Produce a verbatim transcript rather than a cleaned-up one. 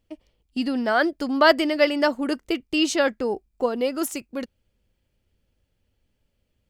ಇದು ನಾನ್ ತುಂಬಾ ದಿನಗಳಿಂದ ಹುಡುಕ್ತಿದ್ ಟೀ-ಷರ್ಟು. ಕೊನೆಗೂ ಸಿಕ್ಬಿಡ್ತು!